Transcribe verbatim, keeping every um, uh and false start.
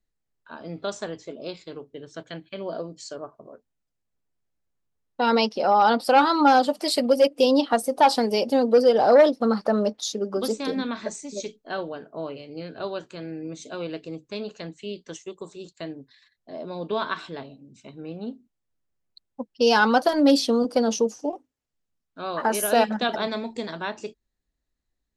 انتصرت في الاخر وكده، فكان حلو قوي بصراحة برضه. فاهماكي. اه انا بصراحة ما شفتش الجزء التاني، حسيت عشان زهقت من الجزء الاول فما اهتمتش بالجزء بصي انا التاني. ما حسيتش الاول، اه يعني الاول كان مش قوي، لكن التاني كان فيه تشويق وفيه كان آه، موضوع احلى يعني، فاهماني؟ اوكي عامة ماشي، ممكن اشوفه. اه ايه حاسة. رأيك؟ طب انا ممكن ابعت لك